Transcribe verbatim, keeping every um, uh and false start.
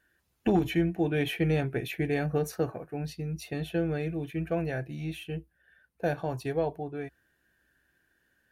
陆军部队训练北区联合测考中心前身为陆军装甲第一师，代号捷豹部队。